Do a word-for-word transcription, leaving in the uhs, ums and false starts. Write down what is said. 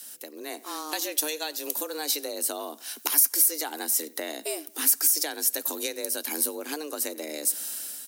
때문에 아. 사실 저희가 지금 코로나 시대에서 마스크 쓰지 않았을 때 네. 마스크 쓰지 않았을 때 거기에 대해서 단속을 하는 것에 대해서